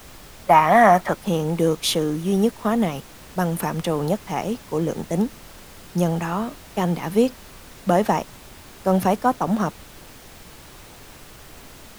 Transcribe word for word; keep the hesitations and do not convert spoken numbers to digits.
đã thực hiện được sự duy nhất hóa này bằng phạm trù nhất thể của lượng tính. Nhân đó Kant đã viết, bởi vậy cần phải có tổng hợp.